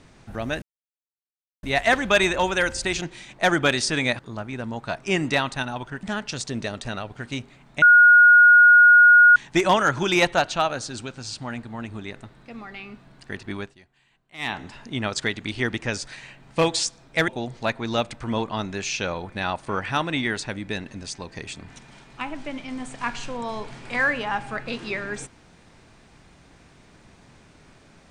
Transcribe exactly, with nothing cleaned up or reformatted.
Brummett. Yeah, everybody over there at the station, everybody's sitting at La Vida Mocha in downtown Albuquerque. Not just in downtown Albuquerque. The owner, Julieta Chavez, is with us this morning. Good morning, Julieta. Good morning. It's great to be with you. And, you know, it's great to be here because, folks, every like we love to promote on this show. Now, for how many years have you been in this location? I have been in this actual area for eight years.